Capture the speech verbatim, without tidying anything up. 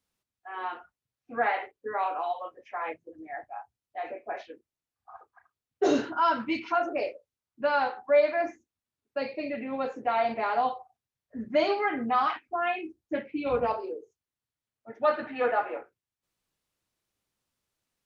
um, thread throughout all of the tribes in America? Yeah, good question. um, because okay, the bravest like thing to do was to die in battle. They were not kind to P O Ws. Which what's a P O W?